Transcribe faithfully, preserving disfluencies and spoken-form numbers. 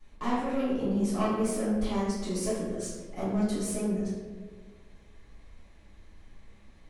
Everything in his organism tends to syphilis and not to sameness.